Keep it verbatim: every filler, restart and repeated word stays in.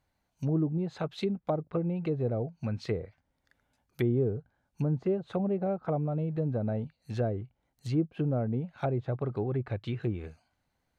मुलुगनि साबसिन पार्कफोरनि गेजेराव मोनसे। बेयो मोनसे संरैखा खालामनानै दोनजानाय जाय जिब-जुनारनि हारिसाफोरखौ रैखाथि होयो।